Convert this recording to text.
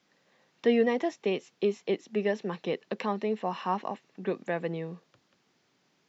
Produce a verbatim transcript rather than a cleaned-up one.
the united states is its biggest market accounting for half of group revenue